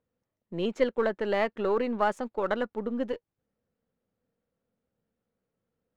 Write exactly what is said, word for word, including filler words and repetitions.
நீச்சல் குளத்துல குளோரின் வாசம் குடல புடுங்குது.